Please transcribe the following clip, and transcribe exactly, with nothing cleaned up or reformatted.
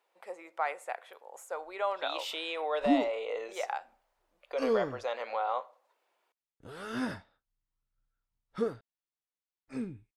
because he's bisexual, so we don't know. He, she, or they is yeah. going to represent him well.